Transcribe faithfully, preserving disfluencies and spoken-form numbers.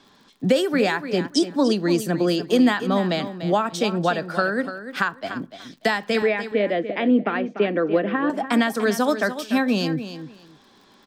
They reacted, they reacted equally reasonably, reasonably in that, in moment, that moment, watching, watching what occurred, what occurred happen. happen. That they, that reacted, they reacted as any bystander would have, and as a result are carrying